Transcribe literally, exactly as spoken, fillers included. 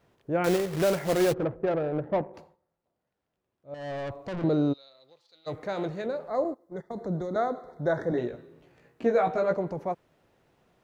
يعني لنا حرية الاختيار، نحط طقم غرفة النوم كامل هنا أو نحط الدولاب داخلية. كذا أعطيناكم تفاصيل